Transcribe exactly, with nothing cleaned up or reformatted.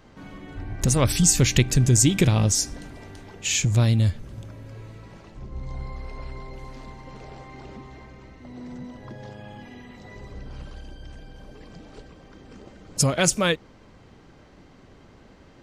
Das ist aber fies versteckt hinter Seegras. Schweine. So, erstmal